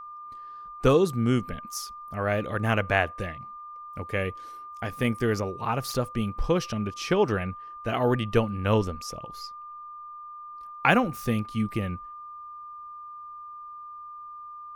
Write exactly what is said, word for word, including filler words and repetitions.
Those movements, all right, are not a bad thing, okay? I think there's a lot of stuff being pushed onto children that already don't know themselves. I don't think you can